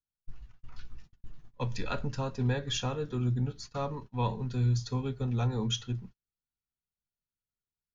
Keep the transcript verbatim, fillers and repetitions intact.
Ob die Attentate mehr geschadet oder genutzt haben, war unter Historikern lange umstritten.